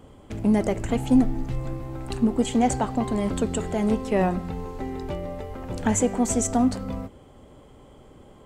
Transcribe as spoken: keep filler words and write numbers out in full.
Une attaque très fine, beaucoup de finesse. Par contre, on a une structure tannique euh, assez consistante.